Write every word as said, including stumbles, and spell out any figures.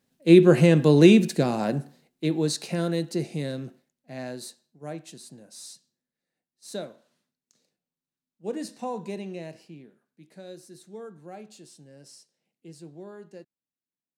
Abraham believed God, it was counted to him as righteousness. So, what is Paul getting at here? Because this word righteousness is a word that